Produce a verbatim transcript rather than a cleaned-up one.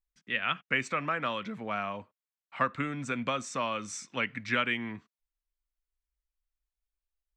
Yeah. Based on my knowledge of WoW, harpoons and buzzsaws, like, jutting